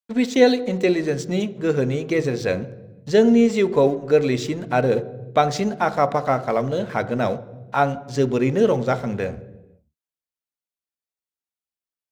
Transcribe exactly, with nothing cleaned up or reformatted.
आर्टिफिशियेल इन्टेलिजेन्सनि गोहोनि गेजेरजों जोंनि जिउखौ गोरलैसिन आरो बांसिन आखा-फाखा खालामनो हागोनाव आं जोबोरैनो रंजाखांदों।